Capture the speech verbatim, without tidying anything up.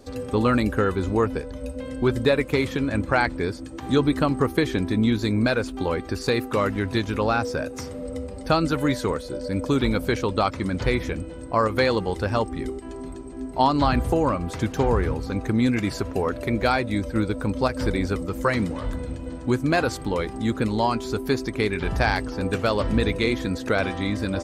The learning curve is worth it. With dedication and practice, you'll become proficient in using Metasploit to safeguard your digital assets. Tons of resources, including official documentation, are available to help you. Online forums, tutorials, and community support can guide you through the complexities of the framework. With Metasploit, you can launch sophisticated attacks and develop mitigation strategies in a